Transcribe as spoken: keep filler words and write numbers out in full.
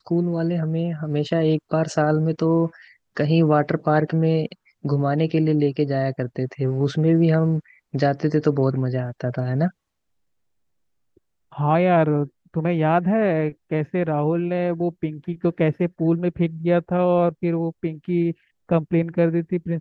School वाले हमें हमेशा एक बार साल में तो कहीं वाटर पार्क में घुमाने के लिए लेके जाया करते थे। उसमें भी हम जाते थे तो बहुत मजा आता था, है ना। हाँ यार, तुम्हें याद है कैसे राहुल ने वो पिंकी को कैसे पूल में फेंक दिया था और फिर वो पिंकी कंप्लेन कर दी थी